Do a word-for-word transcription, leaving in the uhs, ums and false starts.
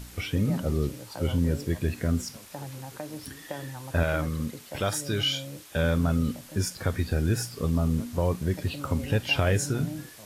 Pushing, also zwischen jetzt wirklich ganz ähm, plastisch, äh, man ist Kapitalist und man baut wirklich komplett Scheiße